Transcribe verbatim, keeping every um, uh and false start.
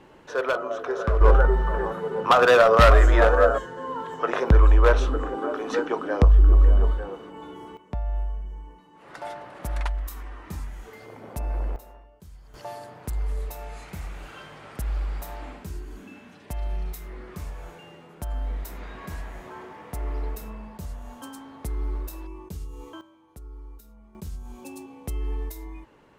Ser la luz que es color, madre dadora de vida, origen del universo, principio creador.